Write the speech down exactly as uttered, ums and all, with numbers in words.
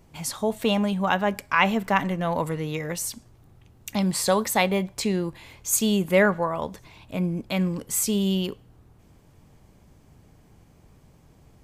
his whole family, who I've like, I have gotten to know over the years. I'm so excited to see their world and and see